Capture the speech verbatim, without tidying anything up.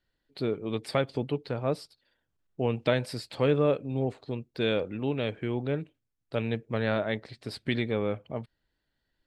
oder zwei Produkte hast und deins ist teurer, nur aufgrund der Lohnerhöhungen, dann nimmt man ja eigentlich das Billigere.